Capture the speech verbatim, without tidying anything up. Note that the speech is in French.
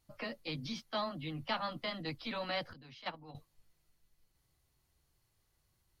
est distant d'une quarantaine de kilomètres de Cherbourg.